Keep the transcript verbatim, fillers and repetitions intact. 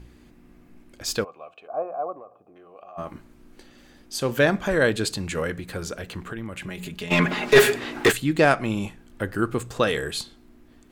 I still would love to. I, I would love to do... Um, so Vampire I just enjoy because I can pretty much make a game. If if you got me a group of players